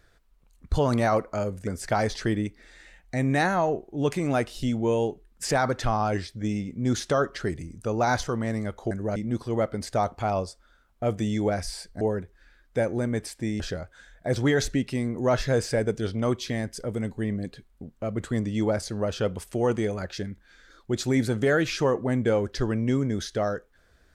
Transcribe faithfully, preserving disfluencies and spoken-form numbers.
pulling out of the Skies Treaty, and now looking like he will sabotage the New START Treaty, the last remaining accord, the nuclear weapon stockpiles of the U S accord that limits the Russia. As we are speaking, Russia has said that there's no chance of an agreement uh, between the U S and Russia before the election, which leaves a very short window to renew New START